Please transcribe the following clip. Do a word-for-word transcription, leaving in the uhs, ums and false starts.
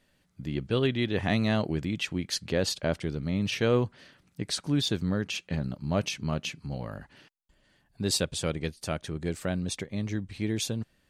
the ability to hang out with each week's guest after the main show, exclusive merch, and much, much more. In this episode, I get to talk to a good friend, Mister Andrew Peterson.